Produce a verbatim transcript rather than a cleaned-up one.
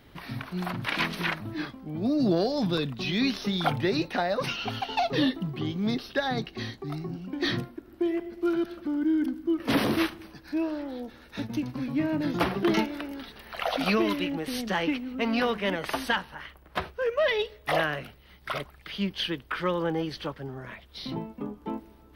Ooh, all the juicy details. Big mistake. Oh, I think Rihanna's bad. Your big mistake, and you're gonna suffer. Who, me? No, that putrid, crawling, eavesdropping roach.